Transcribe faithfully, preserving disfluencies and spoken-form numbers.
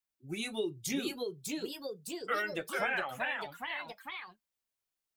We will do. We will do. We will do. Earn the crown. Earn the crown. The crown. The crown.